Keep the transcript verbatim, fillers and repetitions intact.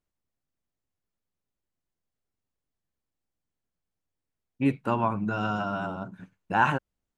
اكيد طبعا، ده ده احلى